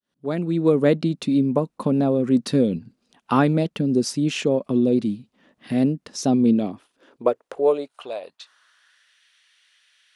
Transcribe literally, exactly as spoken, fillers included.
When we were ready to embark on our return, I met on the seashore a lady, handsome enough, but poorly clad.